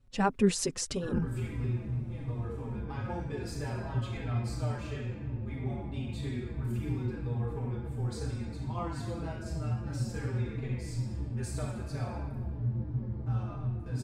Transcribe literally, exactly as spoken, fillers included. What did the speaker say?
Chapter sixteen. Refueling in lower orbit. My whole bit of stat launching it on Starship. We won't need to refuel it in lower orbit before sending it to Mars. Well, that's not necessarily the case. It's tough to tell. Uh,